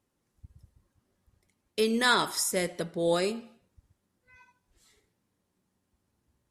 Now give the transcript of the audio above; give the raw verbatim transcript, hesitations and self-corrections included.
"Enough," said the boy.